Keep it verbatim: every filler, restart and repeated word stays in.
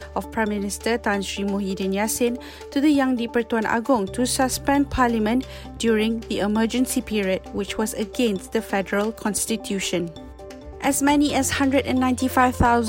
of Prime Minister Tan Sri Muhyiddin Yassin to the Yang di-Pertuan Agong to suspend Parliament during the emergency period, which was against the federal constitution. As many as one hundred ninety-five thousand